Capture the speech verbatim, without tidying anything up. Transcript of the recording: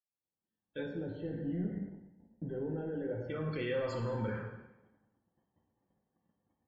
Es la chef-lieu de una delegación que lleva su nombre.